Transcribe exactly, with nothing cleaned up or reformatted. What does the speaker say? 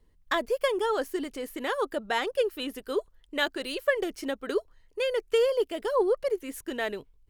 అధికంగా వసూలు చేసిన ఒక బ్యాంకింగ్ ఫీజుకు నాకు రిఫండ్ వచ్చినప్పుడు నేను తేలికగా ఊపిరి తీస్కున్నాను.